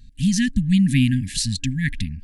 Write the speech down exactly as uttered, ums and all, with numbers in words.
He's at the Wind Vane offices directing.